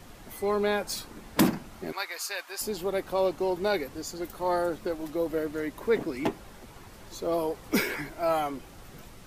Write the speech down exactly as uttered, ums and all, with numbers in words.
floor mats. And like I said, this is what I call a gold nugget. This is a car that will go very, very quickly. So, um,